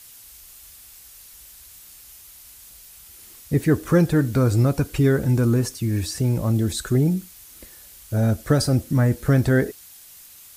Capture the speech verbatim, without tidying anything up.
If your printer does not appear in the list you're seeing on your screen, uh, press on My Printer